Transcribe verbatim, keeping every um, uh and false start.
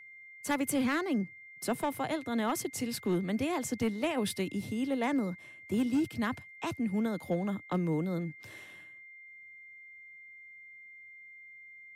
Tager vi til Herning, så får forældrene også et tilskud, men det er altså det laveste i hele landet. Det er lige knap atten hundrede kroner om måneden.